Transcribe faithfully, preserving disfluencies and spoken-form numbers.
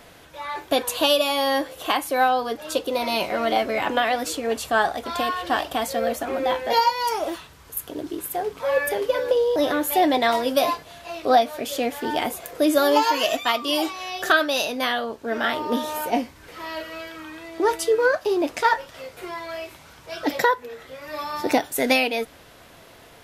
potato casserole with chicken in it or whatever. I'm not really sure what you call it, like a tater tot casserole or something like that, but it's gonna be so good, so yummy. Awesome, and I'll leave it below for sure for you guys. Please don't let me forget. If I do, comment and that'll remind me. So, what you want in a cup? A cup? A cup. So there it is.